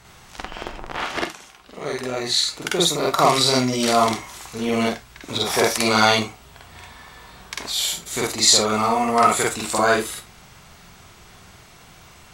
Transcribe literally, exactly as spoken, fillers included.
Alright guys, the piston that comes in the, um, the unit is a fifty-nine. It's fifty-seven. I want to run a fifty-five.